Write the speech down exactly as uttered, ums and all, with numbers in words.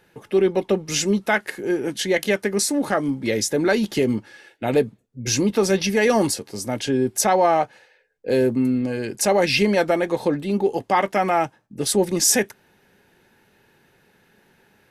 który, bo to brzmi tak, czy jak ja tego słucham, ja jestem laikiem, no ale brzmi to zadziwiająco, to znaczy cała, um, cała ziemia danego holdingu oparta na dosłownie setkach